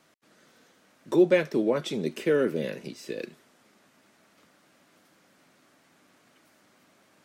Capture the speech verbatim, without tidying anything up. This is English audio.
"Go back to watching the caravan," he said.